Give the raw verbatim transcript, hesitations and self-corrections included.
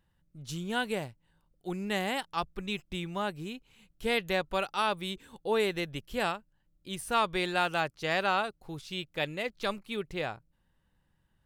जि'यां गै उ'न्नै अपनी टीमा गी खेढै पर हावी होए दे दिक्खेआ, इसाबेला दा चेह्‌रा खुशी कन्नै चमकी उट्ठेआ।